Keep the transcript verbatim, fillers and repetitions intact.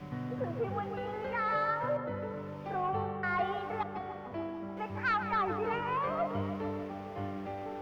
ถึงที่วันนี้ยังรู้ไหมเรื่องได้ข่าวไก่ไปแล้ว